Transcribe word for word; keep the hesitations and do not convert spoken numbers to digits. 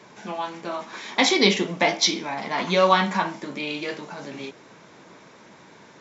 No wonder actually they should batch it right like year one come today year two come today